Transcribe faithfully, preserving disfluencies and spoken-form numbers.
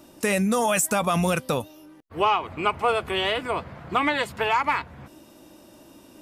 Te no estaba muerto. ¡Wow! No puedo creerlo. No me lo esperaba.